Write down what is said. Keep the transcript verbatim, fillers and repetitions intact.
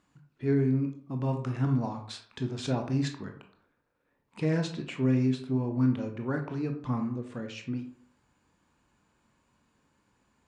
peering above the hemlocks to the southeastward, cast its rays through a window directly upon the fresh meat.